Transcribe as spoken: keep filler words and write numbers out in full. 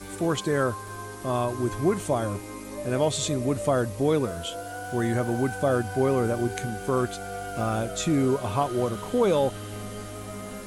forced air uh, with wood fire, and I've also seen wood-fired boilers where you have a wood-fired boiler that would convert uh, to a hot water coil